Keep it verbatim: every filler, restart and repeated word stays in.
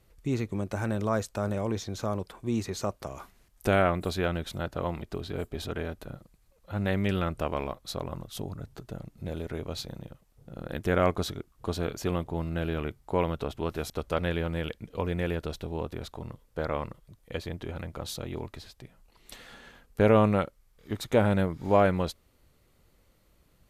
viisikymmentä hänen laistaan ja olisin saanut viisisataa. Tämä on tosiaan yksi näitä omituisia episodeja, että hän ei millään tavalla salannut suhdetta tämän Nelly Rivasiin. En tiedä, alkoiko se silloin, kun Nelly oli kolmetoistavuotias, tota, Nelly oli neljätoistavuotias, kun Perón esiintyi hänen kanssaan julkisesti. Perón, yksikään hänen vaimoista